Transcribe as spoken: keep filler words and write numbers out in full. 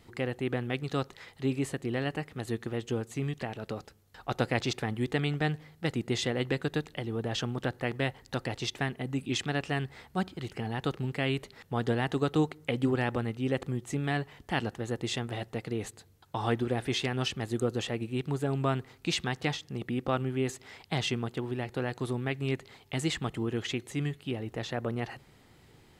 keretében megnyitott Régészeti Leletek Mezőköves Zsolt című tárlatot. A Takács István gyűjteményben vetítéssel egybekötött előadáson mutatták be Takács István eddig ismeretlen vagy ritkán látott munkáit, majd a látogatók Egy órában egy életmű címmel tárlatvezetésen vehettek részt. A Hajdú-Ráfés János Mezőgazdasági Gépmúzeumban Kis Mátyás népi iparművész első Matyau világtalálkozón megnyílt Ez is Matyó örökség című kiállításában nyerhet.